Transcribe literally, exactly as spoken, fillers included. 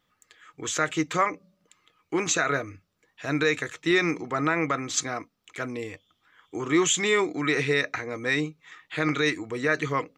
usaki thong unsarem Henry kaktin ubanang ban sngap kanni urius niu uli he hangamei Henry ubayat hong